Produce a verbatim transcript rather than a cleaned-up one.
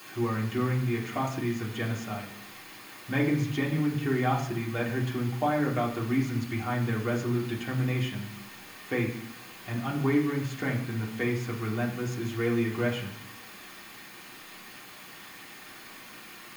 who are enduring the atrocities of genocide. Megan's genuine curiosity led her to inquire about the reasons behind their resolute determination, faith, and unwavering strength in the face of relentless Israeli aggression.